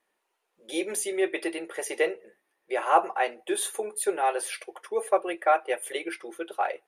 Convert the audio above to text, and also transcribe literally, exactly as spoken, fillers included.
Geben Sie mir bitte den Präsidenten. Wir haben ein dysfunktionales Strukturfabrikat der Pflegestufe drei.